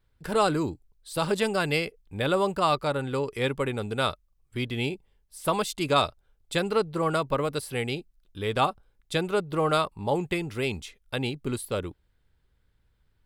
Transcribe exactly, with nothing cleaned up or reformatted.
శిఖరాలు సహజంగానే నెలవంక ఆకారంలో ఏర్పడినందున వీటిని సమష్టిగా చంద్రద్రోణ పర్వతశ్రేణి లేదా చంద్రద్రోణ మౌంటేన్ రేంజ్ అని పిలుస్తారు.